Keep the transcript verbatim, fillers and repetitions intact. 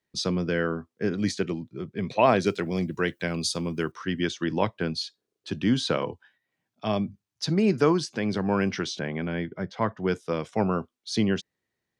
some of their, at least it implies that they're willing to break down some of their previous reluctance to do so. Um, to me, those things are more interesting. And I, I talked with a former senior